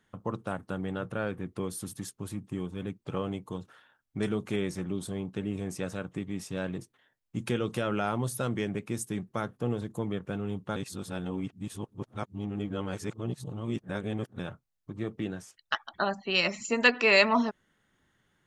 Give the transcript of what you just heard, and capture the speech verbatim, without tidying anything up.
aportar también a través de todos estos dispositivos electrónicos, de lo que es el uso de inteligencias artificiales y que lo que hablábamos también de que este impacto no se convierta en un impacto social, no ¿qué opinas? Así es, siento que debemos de